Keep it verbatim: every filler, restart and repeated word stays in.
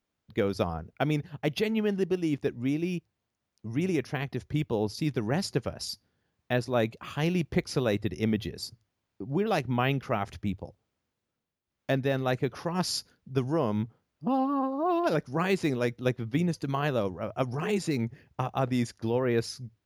goes on. I mean, I genuinely believe that really, really attractive people see the rest of us as like highly pixelated images. We're like Minecraft people. And then like across the room, ah, like rising, like like Venus de Milo, uh, rising uh, are these glorious